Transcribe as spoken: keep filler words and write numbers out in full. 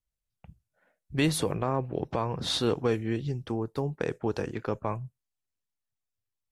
米索拉姆邦是位于印度东北部的一个邦。